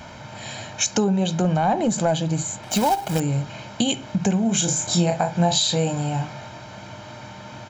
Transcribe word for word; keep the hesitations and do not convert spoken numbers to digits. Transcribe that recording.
что между нами сложились теплые и дружеские отношения.